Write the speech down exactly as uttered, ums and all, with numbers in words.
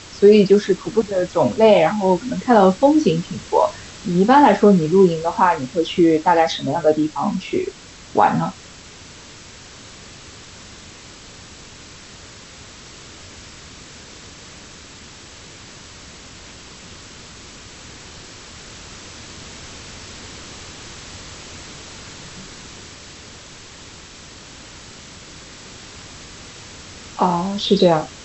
所以就是徒步的种类，然后可能看到的风景挺多。你一般来说，你露营的话，你会去大概什么样的地方去玩呢？哦，是这样。